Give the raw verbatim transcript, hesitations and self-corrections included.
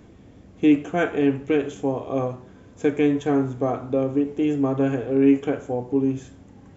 he cried and pleaded for a second chance but the victim's mother had already called for police